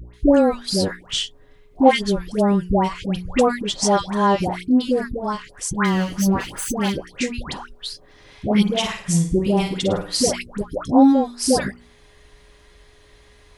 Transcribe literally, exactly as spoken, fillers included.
Thorough search. Heads were thrown back and torches held high that eager black's eyes might scan the treetops. And Jackson began to grow sick with almost certain